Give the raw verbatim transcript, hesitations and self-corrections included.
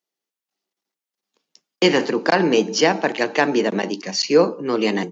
He de trucar al metge perquè el canvi de medicació no li ha anat bé.